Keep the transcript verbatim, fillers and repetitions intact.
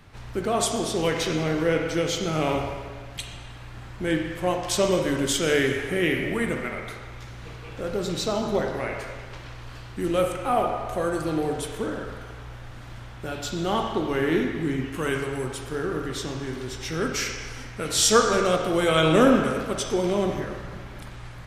The gospel selection I read just now may prompt some of you to say, hey, wait a minute, that doesn't sound quite right. You left out part of the Lord's Prayer. That's not the way we pray the Lord's Prayer every Sunday in this church. That's certainly not the way I learned it. What's going on here?